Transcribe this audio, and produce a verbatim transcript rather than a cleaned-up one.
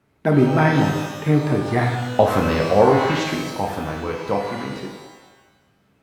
đã bị mai một theo thời gian. Often they are oral histories, often they weren't documented.